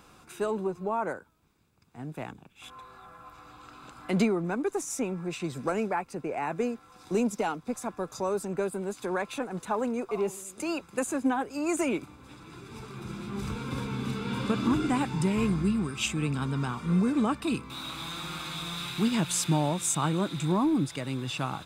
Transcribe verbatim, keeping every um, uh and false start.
filled with water and vanished. And do you remember the scene where she's running back to the Abbey, leans down, picks up her clothes, and goes in this direction? I'm telling you, it is steep. This is not easy. But on that day we were shooting on the mountain, we're lucky. We have small, silent drones getting the shot.